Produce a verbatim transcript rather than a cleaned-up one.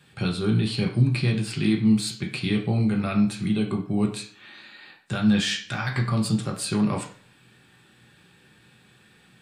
persönliche Umkehr des Lebens, Bekehrung genannt, Wiedergeburt, dann eine starke Konzentration auf